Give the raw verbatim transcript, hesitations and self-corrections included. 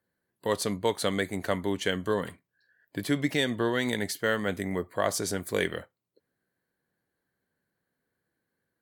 bought some books on making kombucha and brewing. The two began brewing and experimenting with process and flavor.